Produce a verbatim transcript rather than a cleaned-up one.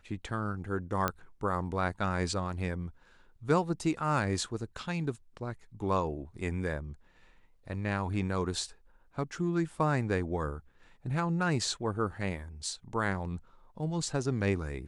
She turned her dark brown-black eyes on him, velvety eyes with a kind of black glow in them, and now he noticed how truly fine they were, and how nice were her hands, brown, almost as a Malay,